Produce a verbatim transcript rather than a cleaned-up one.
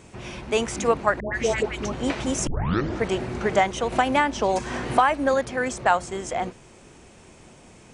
Thanks to a partnership between E P C, Prudential Financial, five military spouses, and